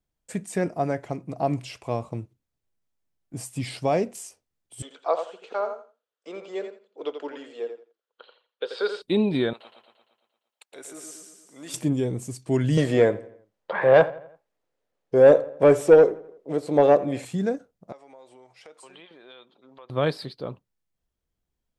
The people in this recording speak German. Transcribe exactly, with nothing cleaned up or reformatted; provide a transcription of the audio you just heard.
offiziell anerkannten Amtssprachen? Ist die Schweiz, Südafrika, Indien oder Bolivien? Es ist Indien. Es ist nicht Indien, es ist Bolivien. Hä? Ja, weißt du, willst du mal raten, wie viele? Einfach mal so schätzen. Bolivien, äh, was weiß ich dann?